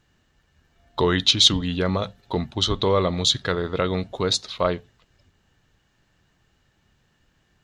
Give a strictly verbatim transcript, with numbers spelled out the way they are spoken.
Koichi Sugiyama compuso toda la música de Dragon Quest V.